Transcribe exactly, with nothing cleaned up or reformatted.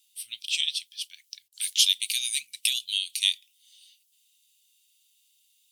from an opportunity perspective, actually, because I think the gilt market